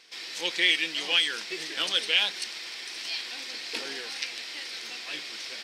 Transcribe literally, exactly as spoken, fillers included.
Okay, didn't you want your helmet back? Or your life protect?